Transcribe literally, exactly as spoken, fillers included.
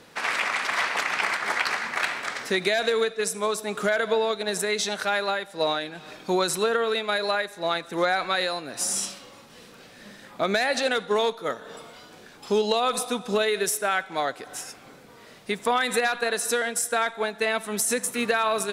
Together with this most incredible organization, Chai Lifeline, who was literally my lifeline throughout my illness. Imagine a broker who loves to play the stock market. He finds out that a certain stock went down from sixty dollars